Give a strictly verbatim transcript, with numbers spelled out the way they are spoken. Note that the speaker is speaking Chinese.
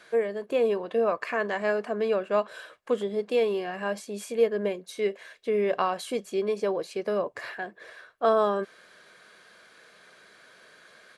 个人的电影我都有看的，还有他们有时候不只是电影啊，还有是一系列的美剧，就是，啊，续集那些我其实都有看。嗯